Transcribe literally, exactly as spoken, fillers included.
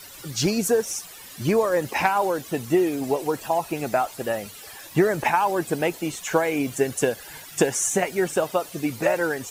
Jesus, you are empowered to do what we're talking about today. You're empowered to make these trades and to, to set yourself up to be better and